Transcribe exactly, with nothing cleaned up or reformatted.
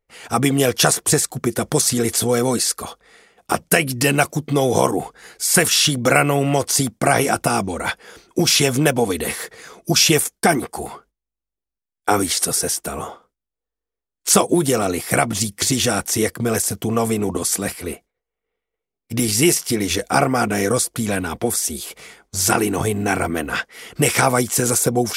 aby měl čas přeskupit a posílit svoje vojsko. A teď jde na Kutnou Horu se vší branou mocí Prahy a Tábora. Už je v Nebovidech, už je v Kaňku. A víš, co se stalo? Co udělali chrabří křižáci, jakmile se tu novinu doslechli? Když zjistili, že armáda je rozptýlená po vsích, vzali nohy na ramena, nechávají se za sebou